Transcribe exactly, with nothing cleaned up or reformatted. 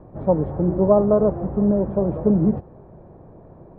Çalıştım, duvarlara tutunmaya çalıştım. Hiç